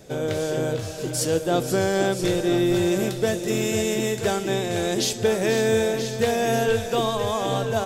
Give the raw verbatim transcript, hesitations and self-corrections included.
صدف میری به دیدنش به دل دادم